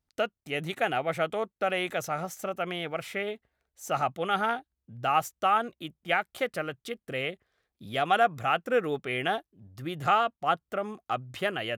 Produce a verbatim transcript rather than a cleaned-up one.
सप्तत्यधिकनवशतोत्तरैकसहस्रतमे वर्षे सः पुनः दास्तान् इत्याख्यचलच्चित्रे यमलभ्रातृरूपेण द्विधा पात्रम् अभ्यनयत्।